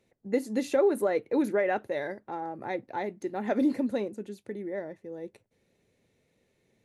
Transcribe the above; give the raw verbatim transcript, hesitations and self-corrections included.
This the show was like it was right up there. Um, I I did not have any complaints, which is pretty rare, I feel like.